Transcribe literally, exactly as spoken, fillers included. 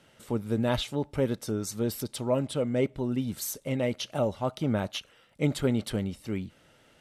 for the Nashville Predators versus the Toronto Maple Leafs N H L hockey match in twenty twenty-three.